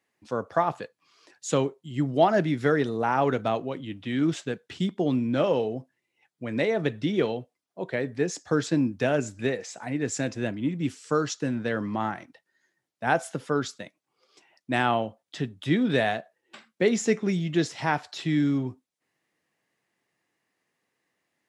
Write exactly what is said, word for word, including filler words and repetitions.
for a profit. So you want to be very loud about what you do so that people know when they have a deal, okay, this person does this. I need to send it to them. You need to be first in their mind. That's the first thing. Now, to do that, basically, you just have to